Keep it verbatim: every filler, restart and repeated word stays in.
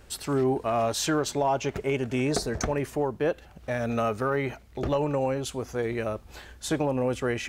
through uh, Cirrus Logic A to Ds. They're twenty-four bit and uh, very low noise with a uh, signal to noise ratio